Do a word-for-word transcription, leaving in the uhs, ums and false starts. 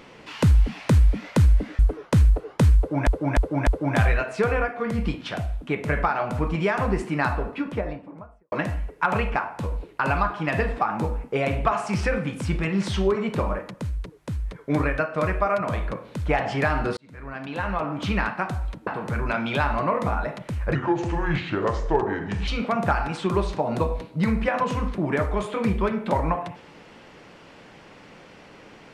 Una, una, una, una redazione raccogliticcia che prepara un quotidiano destinato più che all'informazione al ricatto, alla macchina del fango e ai bassi servizi per il suo editore. Un redattore paranoico che, aggirandosi per una Milano allucinata, per una Milano normale, ricostruisce la storia di cinquanta anni sullo sfondo di un piano sulfureo costruito intorno